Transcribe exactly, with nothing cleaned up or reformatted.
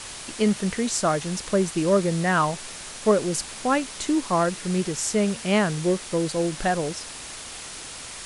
The infantry sergeant plays the organ now, for it was quite too hard for me to sing and work those old pedals.